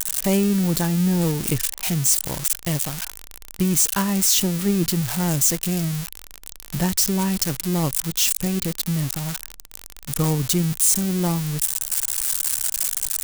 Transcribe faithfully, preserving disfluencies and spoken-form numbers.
Fain would I know if henceforth ever these eyes shall read in hers again that light of love which faded never, though dimmed so long with